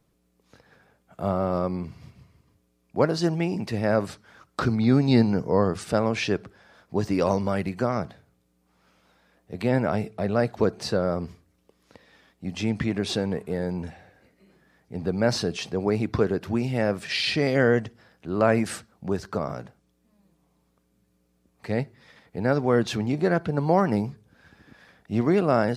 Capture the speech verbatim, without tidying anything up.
Um, what does it mean to have communion or fellowship with the Almighty God? Again, I, I like what um, Eugene Peterson in in the Message, the way he put it. We have shared life with God. Okay? In other words, when you get up in the morning, you realize